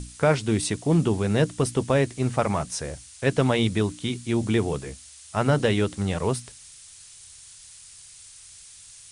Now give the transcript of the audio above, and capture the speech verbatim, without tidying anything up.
Каждую секунду в инет поступает информация. Это мои белки и углеводы. Она дает мне рост,